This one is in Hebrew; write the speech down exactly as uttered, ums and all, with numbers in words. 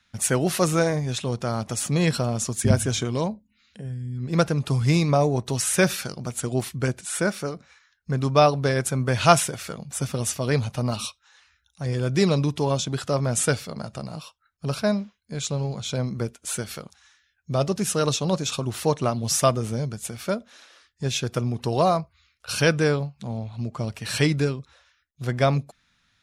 הצירוף הזה, יש לו את התסמיך, האסוציאציה שלו. אם אתם תוהים מהו אותו ספר בצירוף בית ספר, מדובר בעצם בהספר, ספר הספרים, התנ"ך. הילדים למדו תורה שבכתב מהספר, מהתנ"ך, ולכן יש לנו השם בית ספר. בעדות ישראל השונות יש חלופות למוסד הזה, בית ספר. יש תלמוד תורה, חדר, או המוכר כחיידר, וגם